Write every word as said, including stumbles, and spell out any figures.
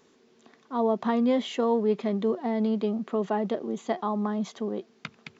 our pioneers showed we can do anything provided we set our minds to IT